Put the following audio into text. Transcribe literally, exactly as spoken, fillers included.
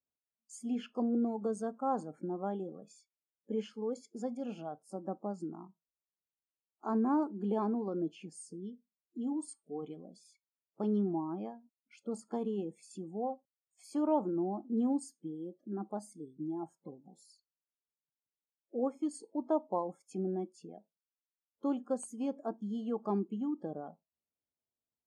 Слишком много заказов навалилось, пришлось задержаться допоздна. Она глянула на часы и ускорилась, понимая, что, скорее всего, все равно не успеет на последний автобус. Офис утопал в темноте. Только свет от ее компьютера